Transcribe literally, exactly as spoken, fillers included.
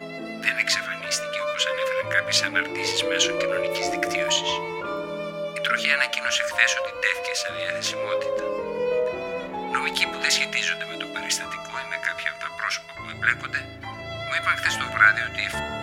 δεν εξαφανίστηκε όπως ανέφεραν κάποιες αναρτήσεις μέσων κοινωνικής δικτύωσης. Η τροχή ανακοίνωσε χθες ότι τέθηκε σε διαθεσιμότητα. Νομικοί που δεν σχετίζονται με το περιστατικό ή με κάποια από τα πρόσωπα που εμπλέκονται μου είπαν χθες το βράδυ ότι